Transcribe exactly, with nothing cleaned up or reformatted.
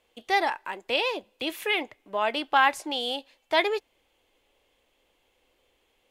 ఇతర అంటే different body పార్ట్స్ని తడివి